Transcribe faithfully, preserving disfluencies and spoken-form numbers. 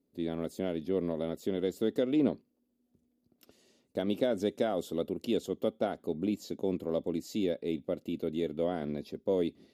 quotidiano nazionale, giorno La Nazione, il Resto del Carlino. Kamikaze e caos, la Turchia sotto attacco, blitz contro la polizia e il partito di Erdogan. C'è poi